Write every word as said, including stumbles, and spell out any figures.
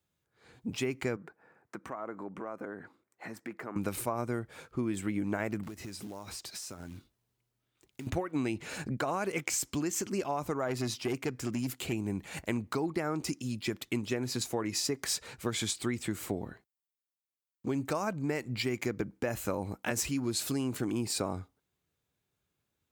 Jacob, the prodigal brother, has become the father who is reunited with his lost son. Importantly, God explicitly authorizes Jacob to leave Canaan and go down to Egypt in Genesis forty-six, verses three through four. When God met Jacob at Bethel as he was fleeing from Esau,